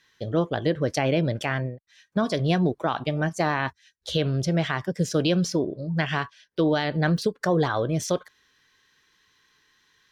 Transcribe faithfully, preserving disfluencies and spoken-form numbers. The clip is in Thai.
อย่างโรคหลอดเลือดหัวใจได้เหมือนกันนอกจากนี้หมูกรอบยังมักจะเค็มใช่ไหมคะก็คือโซเดียมสูงนะคะตัวน้ำซุปเกาเหลาเนี่ยซด